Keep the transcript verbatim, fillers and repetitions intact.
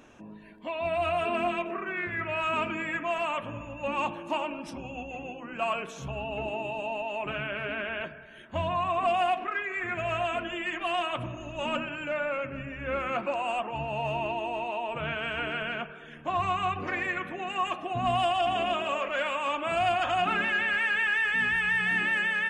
Apri l'anima tua, fanciulla al sole. Apri l'anima tua alle mie parole. Apri il tuo cuore a me.